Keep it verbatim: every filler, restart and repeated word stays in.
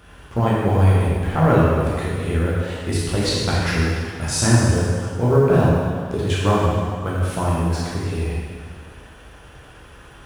Bright wire in parallel with the coherer is placed a battery, a sounder, or a bell that is rung when the filings cohere.